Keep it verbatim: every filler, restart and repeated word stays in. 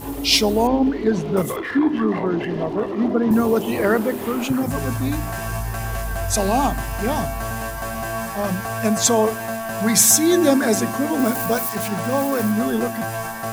Shalom is the Hebrew version of it. Anybody know what the Arabic version of it would be? Salam, yeah. Um, and so we see them as equivalent, but if you go and really look at